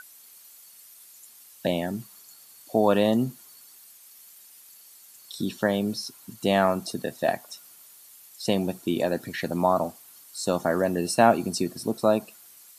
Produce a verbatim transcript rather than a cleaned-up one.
Bam. Pull it in. Keyframes down to the effect. Same with the other picture of the model. So if I render this out, you can see what this looks like.